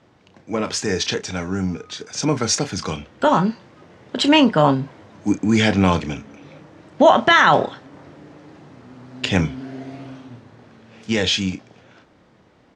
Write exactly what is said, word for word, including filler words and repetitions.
Went upstairs, checked in her room. Some of her stuff is gone. Gone? What do you mean gone? We, we had an argument. What about? Kim. Yeah, she...